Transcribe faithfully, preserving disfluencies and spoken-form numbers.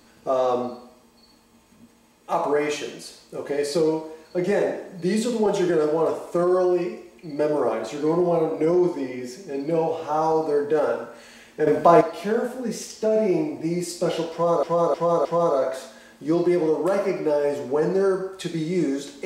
um, operations. Okay, so again, these are the ones you're going to want to thoroughly memorize. You're going to want to know these and know how they're done. And by carefully studying these special product, product, product, products, you'll be able to recognize when they're to be used